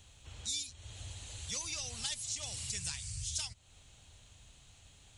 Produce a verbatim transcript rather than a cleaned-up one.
一，悠悠 Live Show 现在上。